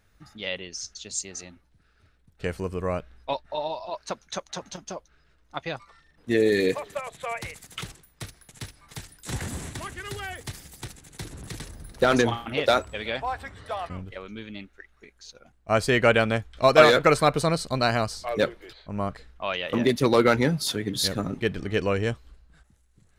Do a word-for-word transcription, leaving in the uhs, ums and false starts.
Yeah, it is. It's just sears in. Careful of the right. Oh, oh, oh, top, top, top, top, top. Up here. Yeah, yeah, yeah. Hostile sighted. Walking away. Downed him. That. There we go. Yeah, we're moving in pretty quick, so. I see a guy down there. Oh, there, oh, yeah. Got a sniper on us on that house. Yep. On mark. Oh yeah. yeah. I'm getting to a low gun here, so you can just yep. can't get get low here.